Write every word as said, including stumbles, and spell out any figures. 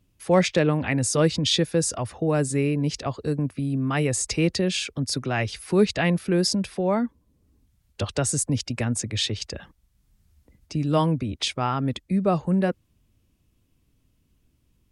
Vorstellung eines solchen Schiffes auf hoher See nicht auch irgendwie majestätisch und zugleich furchteinflößend vor? Doch das ist nicht die ganze Geschichte. Die Long Beach war mit über hundert